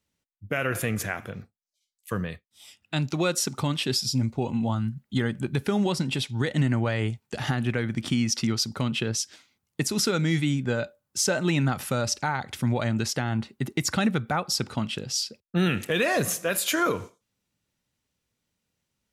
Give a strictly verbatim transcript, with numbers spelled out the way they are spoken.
better things happen for me. And the word subconscious is an important one. You know, the, the film wasn't just written in a way that handed over the keys to your subconscious. It's also a movie that, certainly in that first act, from what I understand, it, it's kind of about subconscious. Mm, it is. That's true.